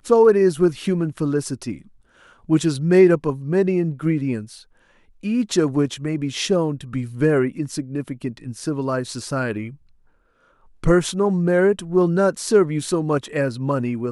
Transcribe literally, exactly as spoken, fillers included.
So it is with human felicity, which is made up of many ingredients, each of which may be shown to be very insignificant in civilized society. Personal merit will not serve you so much as money will.